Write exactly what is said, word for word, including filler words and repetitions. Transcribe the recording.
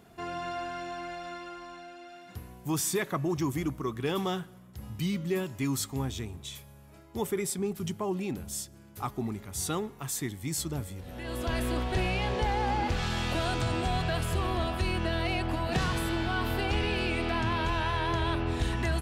Você acabou de ouvir o programa Bíblia, Deus com a Gente. Um oferecimento de Paulinas, a comunicação a serviço da vida. Deus vai surpreender quando muda sua vida e curar sua ferida.